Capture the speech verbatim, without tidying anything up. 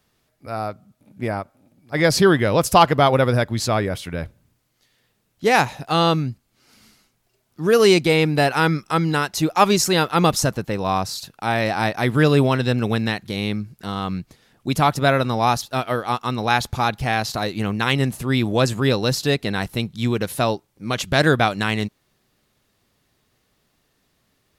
Uh, yeah, I guess here we go. Let's talk about whatever the heck we saw yesterday. Yeah, um, really a game that I'm I'm not too. Obviously, I'm, I'm upset that they lost. I, I, I really wanted them to win that game. Um, we talked about it on the last uh, or on the last podcast. I you know nine and three was realistic, and I think you would have felt much better about nine and.